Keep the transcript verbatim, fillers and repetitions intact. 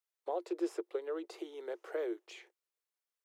multidisciplinary team approach.